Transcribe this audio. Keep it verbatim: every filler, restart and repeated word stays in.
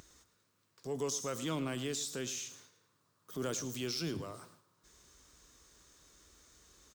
Błogosławiona jesteś, któraś uwierzyła.